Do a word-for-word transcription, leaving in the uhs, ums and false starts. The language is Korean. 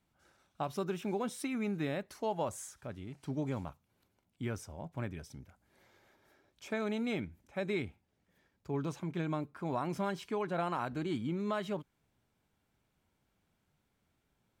앞서 들으신 곡은 Seawind의 Two of Us까지 두 곡의 음악 이어서 보내드렸습니다. 최은희님, 테디, 돌도 삼킬 만큼 왕성한 식욕을 자랑하는 아들이 입맛이 없